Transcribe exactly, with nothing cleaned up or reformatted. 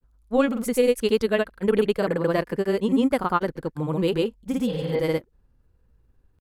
கேட்டுகள் கண்டுபிடிக்கப்படுவதற்கு நீண்ட காலத்துக்கு முன்பே இது இருந்தது.